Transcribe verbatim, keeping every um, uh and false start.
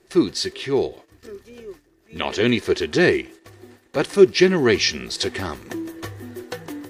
food secure, not only for today, but for generations to come.